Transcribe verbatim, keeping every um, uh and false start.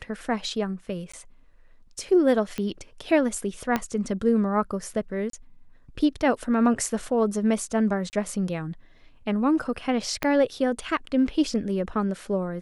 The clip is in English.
her fresh young face. Two little feet, carelessly thrust into blue Morocco slippers, peeped out from amongst the folds of Miss Dunbar's dressing-gown, and one coquettish scarlet heel tapped impatiently upon the floor